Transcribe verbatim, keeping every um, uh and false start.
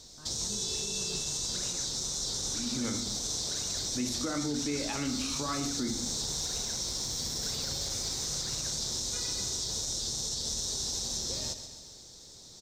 The scrambled beer Alan tries through.